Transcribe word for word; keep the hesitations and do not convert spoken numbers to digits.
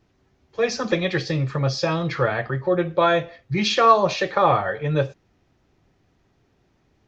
Play something interesting from a soundtrack recorded by Vishal Shekhar in the